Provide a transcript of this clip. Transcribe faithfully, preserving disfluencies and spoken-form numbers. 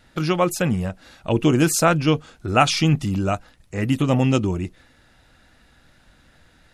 Sergio Valsania, autore del saggio La scintilla, edito da Mondadori.